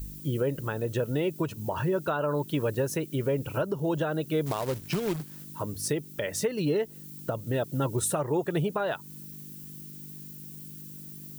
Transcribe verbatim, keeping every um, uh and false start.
Event manager ने कुछ बाह्य कारणों की वजह से इवेंट रद्द हो जाने के बावजूद हमसे पैसे लिए, तब मैं अपना गुस्सा रोक नहीं पाया।